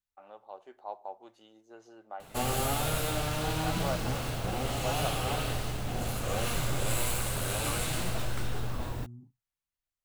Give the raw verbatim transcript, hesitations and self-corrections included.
反而跑去跑跑步机，这是蛮。